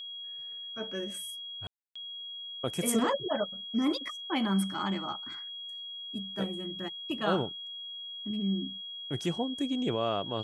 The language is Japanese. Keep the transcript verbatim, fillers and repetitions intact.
かったです。まあ、え、結論、なんだろう。何乾杯なんですかあれは。一体全体。てか、あでも、うん。基本的には、まあ、